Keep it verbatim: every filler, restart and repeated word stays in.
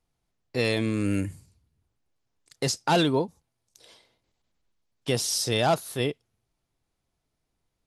Em, es algo que se hace